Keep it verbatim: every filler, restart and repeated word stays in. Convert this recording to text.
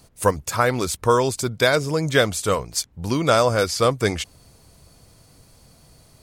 From timeless pearls to dazzling gemstones, Blue Nile has something